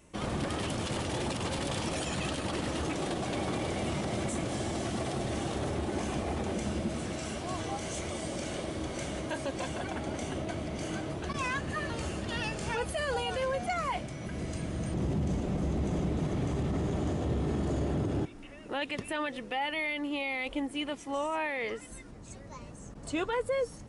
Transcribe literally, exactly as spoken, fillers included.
What's that, Landon? What's that? Look, it's so much better in here. I can see the floors. Two buses?